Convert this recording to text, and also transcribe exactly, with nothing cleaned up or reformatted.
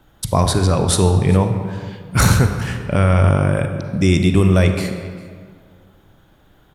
spouses are also, you know, uh, they, they don't like